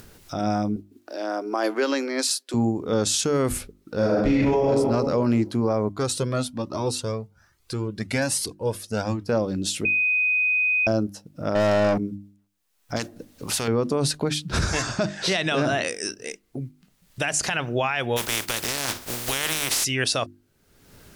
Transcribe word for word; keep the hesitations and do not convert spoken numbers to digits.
Um, uh, my willingness to uh, serve uh, people is not only to our customers, but also to the guests of the hotel industry. And um, I, sorry, what was the question? yeah, no, yeah. Uh, that's kind of why Wobie, but yeah. where do you see yourself